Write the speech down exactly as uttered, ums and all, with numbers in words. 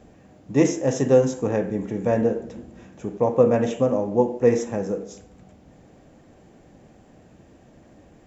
these accidents could have been prevented through proper management of workplace hazards